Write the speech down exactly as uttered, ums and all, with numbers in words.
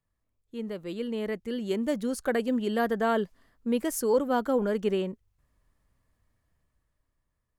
இந்த வெயில் நேரத்தில் எந்த ஜூஸ் கடையும் இல்லாததால் மிக சோர்வாக உணர்கிறேன்.